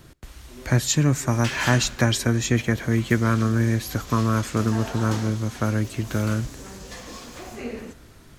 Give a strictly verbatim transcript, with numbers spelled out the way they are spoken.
پس چرا فقط هشت درصد شرکت‌هایی که برنامه استخدام افراد متنوع و فراگیر دارند